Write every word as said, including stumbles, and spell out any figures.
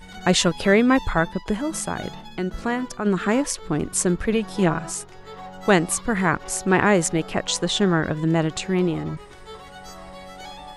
I shall carry my park up the hillside, and plant on the highest point some pretty kiosk, whence, perhaps, my eyes may catch the shimmer of the Mediterranean.